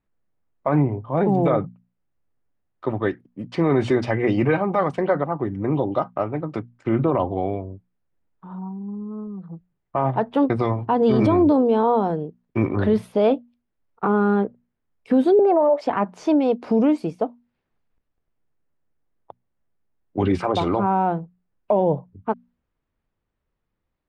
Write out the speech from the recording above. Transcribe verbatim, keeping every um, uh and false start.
아니, 아니, 어, 진짜, 그 뭔가 이 친구는 지금 자기가 일을 한다고 생각을 하고 있는 건가? 라는 생각도 들더라고. 아, 아, 아, 좀, 그래서, 아니, 이 음, 정도면, 음, 음. 글쎄, 아, 교수님을 혹시 아침에 부를 수 있어? 우리 막 사무실로? 한, 어, 한,